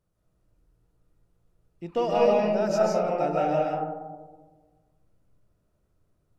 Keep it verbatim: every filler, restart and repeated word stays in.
Ito ay nasa mga tala